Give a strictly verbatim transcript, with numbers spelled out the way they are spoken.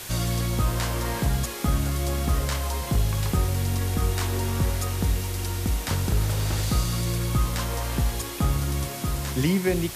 Liebe Nicole,